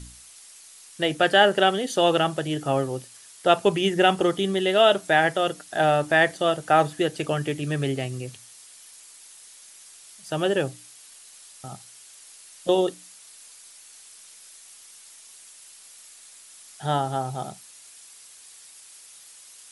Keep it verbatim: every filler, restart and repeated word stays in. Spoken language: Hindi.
नहीं, पचास ग्राम नहीं, सौ ग्राम पनीर खाओ रोज़, तो आपको बीस ग्राम प्रोटीन मिलेगा और फैट और फैट्स और कार्ब्स भी अच्छी क्वांटिटी में मिल जाएंगे। समझ रहे हो? हाँ। तो हाँ हाँ हाँ